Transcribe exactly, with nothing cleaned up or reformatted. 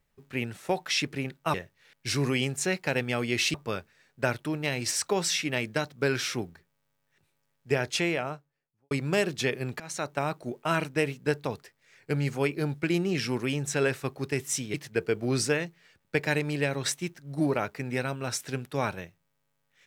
prin foc și prin apă, juruințe care mi-au ieșit apă, dar tu ne-ai scos și ne-ai dat belșug. De aceea voi merge în casa ta cu arderi de tot, îmi voi împlini juruințele făcute ție de pe buze, pe care mi le-a rostit gura când eram la strâmtoare.